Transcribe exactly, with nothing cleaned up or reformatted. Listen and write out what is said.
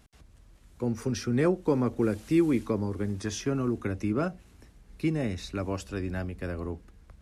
Com funcioneu com a col·lectiu i com a organització no lucrativa, quina és la vostra dinàmica de grup?